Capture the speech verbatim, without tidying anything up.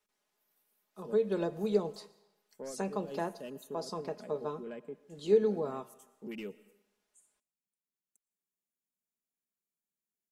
Rue de la Bouillante, cinquante-quatre, trois cent quatre-vingts, Dieulouard.